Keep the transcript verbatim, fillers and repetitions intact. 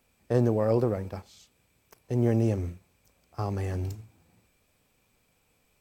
in the world around us. In your name, amen.